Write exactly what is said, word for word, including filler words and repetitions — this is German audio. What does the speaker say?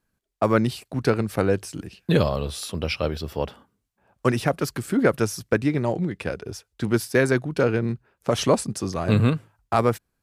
aber nicht gut darin verletzlich. Ja, das unterschreibe ich sofort. Und ich habe das Gefühl gehabt, dass es bei dir genau umgekehrt ist. Du bist sehr, sehr gut darin, verschlossen zu sein, mhm. aber